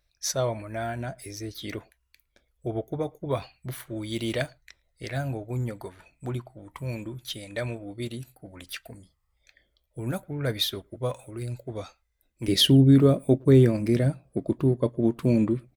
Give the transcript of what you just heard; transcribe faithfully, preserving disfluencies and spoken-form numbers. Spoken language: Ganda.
ssaawa munaana ez'ekiro. Obukubakuba bufuuyirira era ng'obunnyogovu buli ku butundu kyenda mu bubiri ku buli kikumi. Olunaku lulabise okuba olw'enkuba ng'esuubirwa okweyongera okutuuka ku butundu